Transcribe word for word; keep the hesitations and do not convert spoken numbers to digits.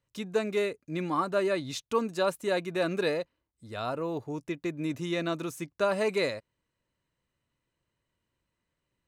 ಇದ್ಕಿದ್ದಂಗೆ ನಿಮ್ ಆದಾಯ ಇಷ್ಟೊಂದ್ ಜಾಸ್ತಿ ಆಗಿದೆ ಅಂದ್ರೆ ಯಾರೋ ಹೂತಿಟ್ಟಿದ್ ನಿಧಿ ಏನಾದ್ರೂ ಸಿಕ್ತಾ ಹೇಗೆ?!